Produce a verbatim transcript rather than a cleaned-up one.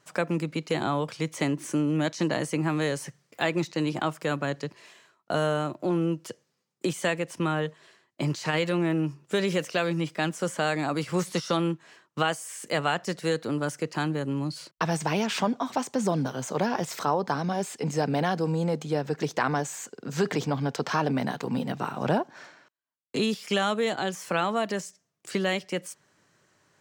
Aufgabengebiete auch, Lizenzen, Merchandising haben wir ja eigenständig aufgearbeitet. Und ich sage jetzt mal, Entscheidungen würde ich jetzt, glaube ich, nicht ganz so sagen, aber ich wusste schon, was erwartet wird und was getan werden muss. Aber es war ja schon auch was Besonderes, oder? Als Frau damals in dieser Männerdomäne, die ja wirklich damals wirklich noch eine totale Männerdomäne war, oder? Ich glaube, als Frau war das vielleicht jetzt